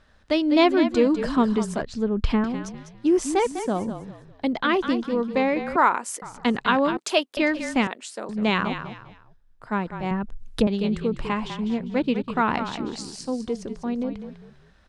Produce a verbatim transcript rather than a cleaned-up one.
They never do come to such little towns. You said so. And I think you are very cross, and I won't take care of Sancho now, cried Bab, getting into a passion, yet ready to cry, she was so disappointed.